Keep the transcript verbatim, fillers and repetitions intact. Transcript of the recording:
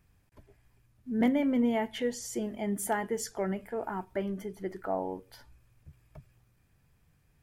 Many miniatures seen inside this chronicle are painted with gold.